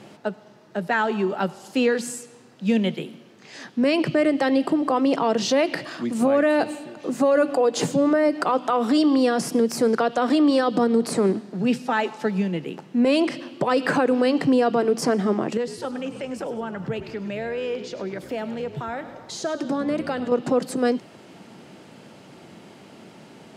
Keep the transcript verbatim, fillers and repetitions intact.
a, a value of fierce unity. Մենք մեր ընտանիքում կա մի արժեք, որը որը կոչվում է կատաղի միասնություն, կատաղի միաբանություն։ We fight for unity. Մենք պայքարում ենք միաբանության համար։ There's so many things that want to break your marriage or your family apart. Շատ բաներ կան, որ փորձում են